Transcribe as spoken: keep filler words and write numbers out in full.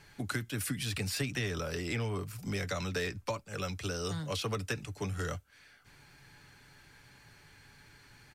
købe det fysisk en C D, eller endnu mere gammeldags et bånd eller en plade, mm. og så var det den, du kunne høre.